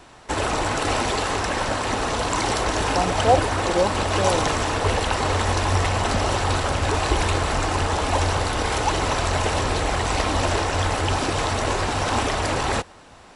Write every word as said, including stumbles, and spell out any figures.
Концерт трех человек.